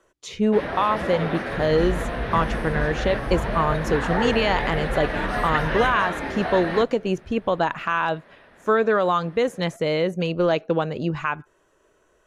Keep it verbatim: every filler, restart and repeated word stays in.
too often because entrepreneurship is on social media and it's like on blast. People look at these people that have further along businesses, maybe like the one that you have